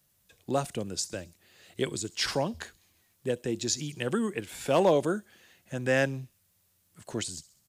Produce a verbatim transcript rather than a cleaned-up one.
left on this thing. It was a trunk that they just eaten everywhere. It fell over, and then, of course, it's